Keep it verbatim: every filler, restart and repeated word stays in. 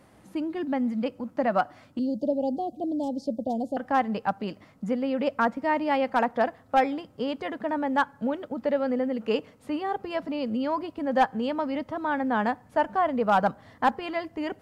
Single ബെഞ്ചിന്റെ ഉത്തരവ്. ഈ ഉത്തരവ് റദ്ദാക്കണമെന്നാവശ്യപ്പെട്ടാണ് സർക്കാരിന്റെ അപ്പീൽ. ജില്ലയുടെ അധികാരിയായ കളക്ടർ പള്ളി ഏറ്റെടുക്കണമെന്ന മുൻ ഉത്തരവ് നിലനിൽക്കെ സി ആർ പി എഫിനെ നിയോഗിക്കുന്നത് നിയമവിരുദ്ധമാണെന്നാണ് സർക്കാരിന്റെ വാദം. അപ്പീലിൽ തീർപ്പ്